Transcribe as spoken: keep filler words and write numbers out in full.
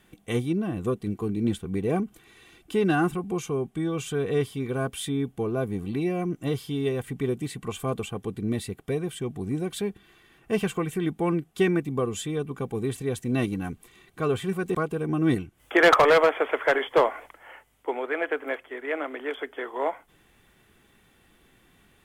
Έγινα εδώ την Κοντινή στον Πειραιά και είναι άνθρωπος ο οποίος έχει γράψει πολλά βιβλία, έχει αφιπηρετήσει προσφάτως από την μέση εκπαίδευση όπου δίδαξε. Έχει ασχοληθεί λοιπόν και με την παρουσία του Καποδίστρια στην Αίγινα. Καλώς ήρθατε, Πάτερ Εμμανουήλ. Κύριε Χολέβα, σας ευχαριστώ που μου δίνετε την ευκαιρία να μιλήσω κι εγώ